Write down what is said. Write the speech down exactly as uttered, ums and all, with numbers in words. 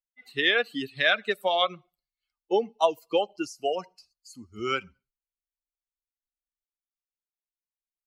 her, hierher gefahren, um auf Gottes Wort zu hören.